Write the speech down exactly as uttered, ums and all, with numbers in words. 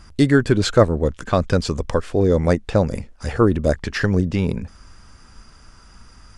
Eager to discover what the contents of the portfolio might tell me, I hurried back to Trimley Dean.